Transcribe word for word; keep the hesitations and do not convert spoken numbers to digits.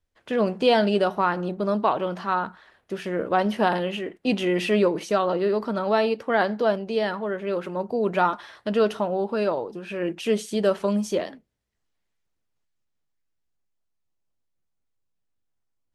这种电力的话，你不能保证它就是完全是一直是有效的，就有可能万一突然断电或者是有什么故障，那这个宠物会有就是窒息的风险。